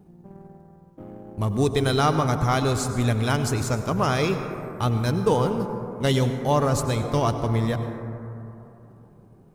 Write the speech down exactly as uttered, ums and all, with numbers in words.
Mabuti na lamang at halos bilang lang sa isang kamay ang nandon ngayong oras na ito at pamilya.